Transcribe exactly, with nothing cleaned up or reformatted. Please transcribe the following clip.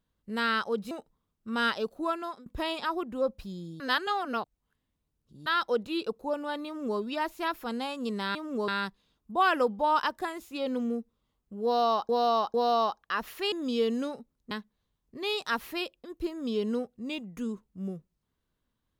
na odi ma ekuo no mpɛn ahodoɔ pii na ne no na odi ekuo no anim wɔ wiase afana nyinaa wɔ bɔɔlo bɔ akansie no mu wɔ wɔ wɔ afe mmienu na ne afe mpem mmienu ne du mu.